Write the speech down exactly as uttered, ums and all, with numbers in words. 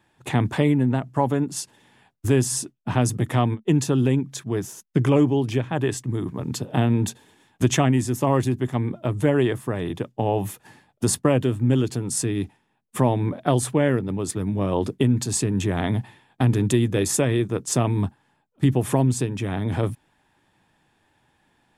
campaign in that province. This has become interlinked with the global jihadist movement, and the Chinese authorities become uh, very afraid of the spread of militancy from elsewhere in the Muslim world into Xinjiang. And indeed, they say that some people from Xinjiang have